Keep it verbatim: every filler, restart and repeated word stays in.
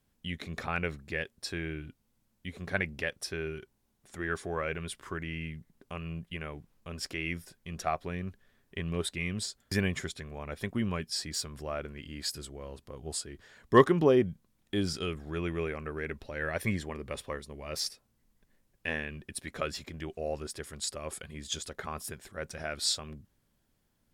you can kind of get to you can kind of get to three or four items pretty un you know unscathed in top lane in most games. He's an interesting one. I think we might see some Vlad in the East as well, but we'll see. Broken Blade is a really, really underrated player. I think he's one of the best players in the West. And it's because he can do all this different stuff, and he's just a constant threat to have some